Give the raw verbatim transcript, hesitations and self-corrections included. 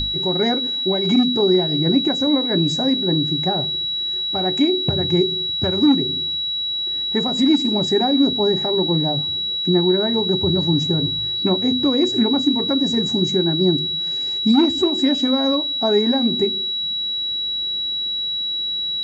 de correr o al grito de alguien. Hay que hacerlo organizada y planificada. ¿Para qué? Para que perdure. Es facilísimo hacer algo y después dejarlo colgado. Inaugurar algo que después no funcione. No, esto es, lo más importante es el funcionamiento. Y eso se ha llevado adelante